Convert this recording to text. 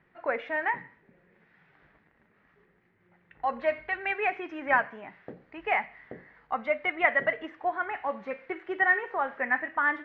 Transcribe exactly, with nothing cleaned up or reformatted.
question है, objective में भी ऐसी चीजें आती हैं, ठीक है, ऑब्जेक्टिव भी आता है, पर इसको हमें ऑब्जेक्टिव की तरह नहीं सॉल्व करना, फिर पांच